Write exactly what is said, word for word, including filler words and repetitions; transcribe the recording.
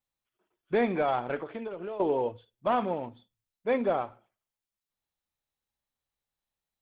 Venga, recogiendo los globos. Vamos. Venga.